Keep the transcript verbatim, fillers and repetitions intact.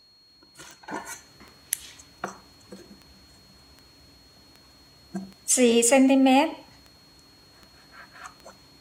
สี่เซนติเมตร